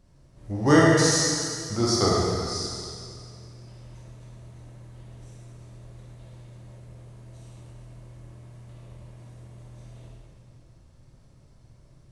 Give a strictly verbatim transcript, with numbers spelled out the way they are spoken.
wets the surface.